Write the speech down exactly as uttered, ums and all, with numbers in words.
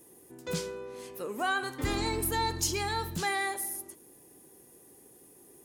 for all the things that you've missed.